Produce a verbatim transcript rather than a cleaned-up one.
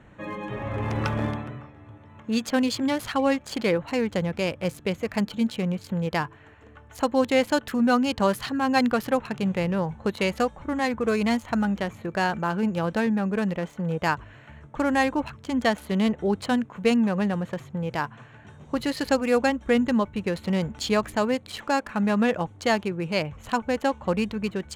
이천이십년 사월 칠일 화요일 저녁에 에스비에스 간추린 주요 뉴스입니다. 서부 호주에서 두 명이 더 사망한 것으로 확인된 후 호주에서 코로나십구로 인한 사망자 수가 사십팔 명으로 늘었습니다. 코로나십구 확진자 수는 오천구백 명을 넘어섰습니다. 호주 수석의료관 브랜든 머피 교수는 지역사회 추가 감염을 억제하기 위해 사회적 거리 두기 조치